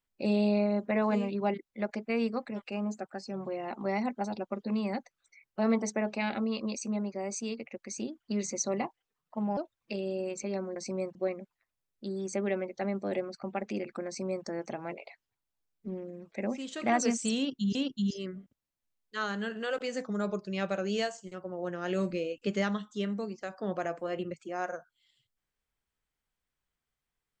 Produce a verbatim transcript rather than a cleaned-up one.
Eh, pero bueno, Sí, igual lo que te digo, creo que en esta ocasión voy a, voy a dejar pasar la oportunidad. Obviamente espero que a, a mí, mi- si mi amiga decide, que creo que sí, irse sola, como eh, sería un conocimiento bueno y seguramente también podremos compartir el conocimiento de otra manera. Mm, pero bueno, sí, yo creo que gracias. sí, y, y nada, no, no lo pienses como una oportunidad perdida, sino como, bueno, algo que, que te da más tiempo quizás como para poder investigar